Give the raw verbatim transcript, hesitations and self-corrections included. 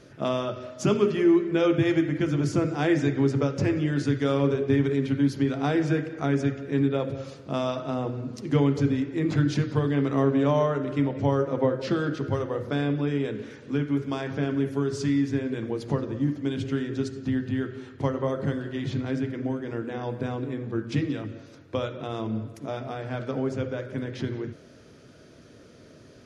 Uh, some of you know David because of his son Isaac. It was about ten years ago that David introduced me to Isaac. Isaac ended up uh, um, going to the internship program at R V R and became a part of our church, a part of our family, and lived with my family for a season and was part of the youth ministry and just a dear, dear part of our congregation. Isaac and Morgan are now down in Virginia, but um, I, I have always have that connection with